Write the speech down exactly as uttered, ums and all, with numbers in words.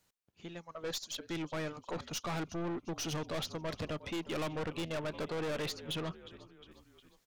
Hiljem on Vestus ja Bill vaielnud kohtus kahel puhul luksusauto Aston Martin Rapide ja Lamborghini Aventadori arestimise üle.